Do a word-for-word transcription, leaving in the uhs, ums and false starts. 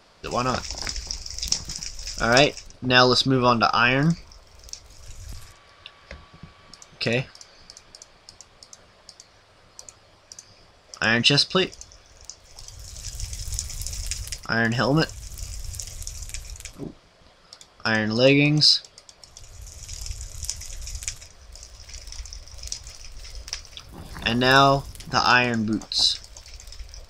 Why not? Alright, now let's move on to iron. Okay. Iron chest plate. Iron helmet. Ooh. Iron leggings. And now the iron boots.